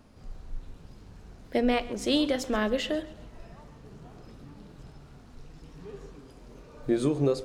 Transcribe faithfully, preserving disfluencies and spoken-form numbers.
Bemerken Sie das Magische? Wir suchen das